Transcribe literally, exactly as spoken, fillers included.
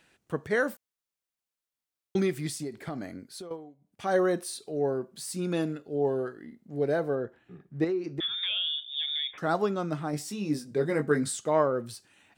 prepare only if you see it coming. So pirates or seamen or whatever, they, they traveling on the high seas, they're going to bring scarves